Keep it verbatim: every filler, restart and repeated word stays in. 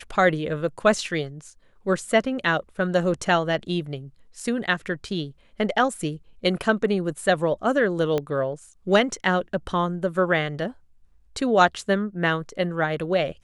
party of equestrians were setting out from the hotel that evening, soon after tea, and Elsie, in company with several other little girls, went out upon the veranda to watch them mount and ride away.